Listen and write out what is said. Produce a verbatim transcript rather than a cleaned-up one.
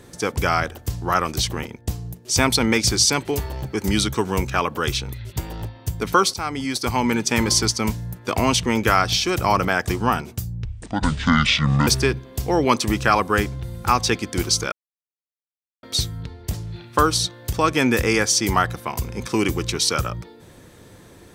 step-by-step guide right on the screen. Samson makes it simple with musical room calibration. The first time you use the home entertainment system, the on-screen guide should automatically run. But in case you missed it or want to recalibrate, I'll take you through the steps. First, plug in the A S C microphone included with your setup.